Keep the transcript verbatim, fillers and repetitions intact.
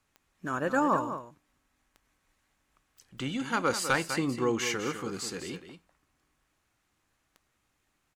Not at all. Do you have a sightseeing brochure for the city?